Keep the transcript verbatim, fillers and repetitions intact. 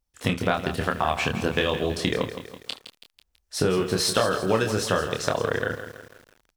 think about the different options available to you. So to start, what is a startup accelerator?